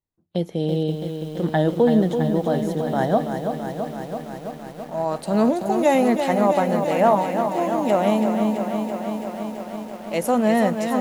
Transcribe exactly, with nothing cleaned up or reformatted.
대해 좀 알고 있는 정보가 있을까요? 어, 저는 홍콩 여행을 다녀와 봤는데요. 홍콩 여행에서는 참